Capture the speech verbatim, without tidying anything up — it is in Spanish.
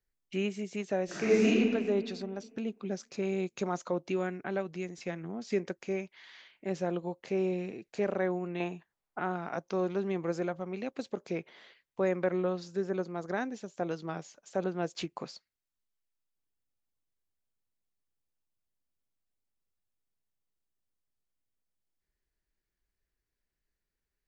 Sí, sí, sí, sabes que sí, y pues de hecho son las películas que, que más cautivan a la audiencia, ¿no? Siento que es algo que, que reúne a, a todos los miembros de la familia, pues porque pueden verlos desde los más grandes hasta los más, hasta los más chicos.